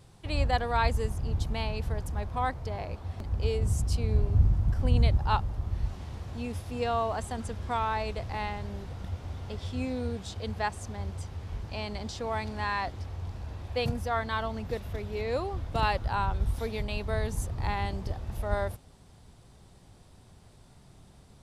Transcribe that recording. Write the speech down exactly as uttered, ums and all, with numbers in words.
That arises each May for It's My Park Day is to clean it up. You feel a sense of pride and a huge investment in ensuring that things are not only good for you, but um, for your neighbors and for